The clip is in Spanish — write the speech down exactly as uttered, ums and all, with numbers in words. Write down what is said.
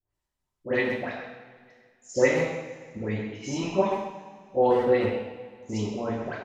treinta, C, veinticinco, o D, cincuenta.